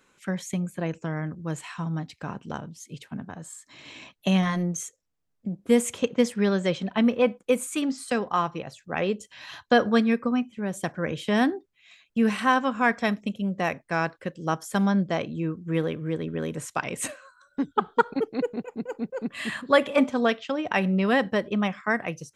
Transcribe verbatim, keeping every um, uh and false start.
first things that I learned was how much God loves each one of us. And this this realization, I mean, it it seems so obvious, right? But when you're going through a separation, you have a hard time thinking that God could love someone that you really, really, really despise. Like intellectually, I knew it, but in my heart, I just